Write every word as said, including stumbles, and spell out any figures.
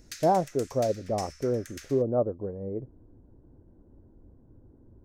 "Faster!" cried the doctor as he threw another grenade.